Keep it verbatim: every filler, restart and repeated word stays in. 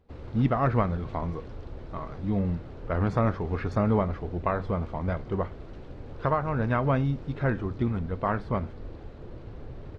你一百二十万的这个房子啊，用百分之三十首付是三十六万的首付，八十四万的房贷，对吧？开发商人家万一一开始就是盯着你这八十四万的